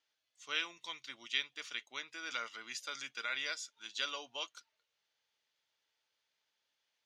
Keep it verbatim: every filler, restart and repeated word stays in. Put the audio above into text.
Fue un contribuyente frecuente de las revistas literarias "The Yellow Book",